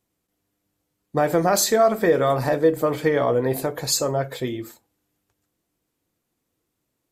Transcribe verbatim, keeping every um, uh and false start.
Mae fy mhasio arferol hefyd fel rheol yn eithaf cyson a cryf.